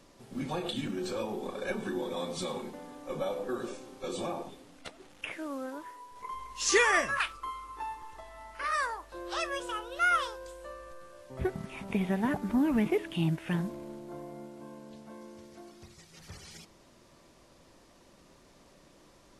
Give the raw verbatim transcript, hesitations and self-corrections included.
We'd like you to tell everyone on Zone about Earth as well. Cool. Sure! Oh, it was a lake! There's a lot more where this came from.